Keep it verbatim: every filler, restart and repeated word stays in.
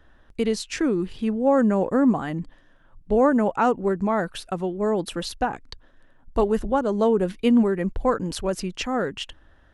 It is true he wore no ermine, bore no outward marks of a world's respect, but with what a load of inward importance was he charged!